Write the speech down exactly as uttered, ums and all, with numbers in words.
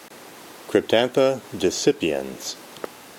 Cryptantha decipiens.